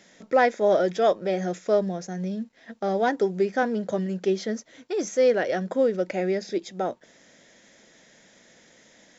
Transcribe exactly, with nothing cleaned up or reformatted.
apply for a job at her firm or something uh want to become in communications then she say like I'm cool with a career switch but